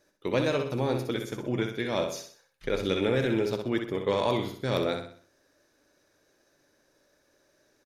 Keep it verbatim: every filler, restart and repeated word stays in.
Kui välja arvata majanduspolitsev uurid brigaad, keda selle renoveerimine saab huvitama kohe algusest peale,